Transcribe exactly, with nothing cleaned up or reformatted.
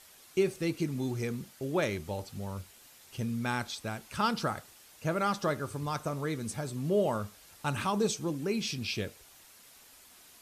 if they can woo him away. Baltimore can match that contract. Kevin Ostreicher from Locked On Ravens has more on how this relationship